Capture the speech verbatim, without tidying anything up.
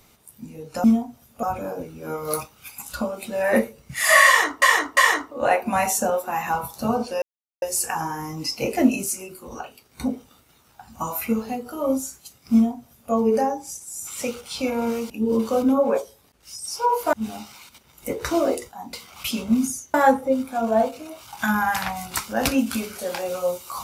je dan butter your toddler. Like myself, I have toddlers and they can easily go like boom, off your head goes, you know. But with that secure, you will go nowhere. So far, you know, deployed and pins. I think I like it, and let me give it a little